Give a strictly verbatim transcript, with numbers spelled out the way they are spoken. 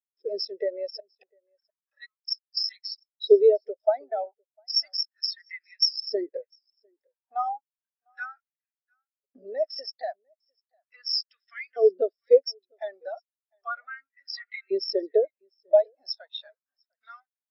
of instantaneous six. So we have to find out six instantaneous centers. Now the next step is to find out the fixed and the permanent instantaneous center by inspection. Now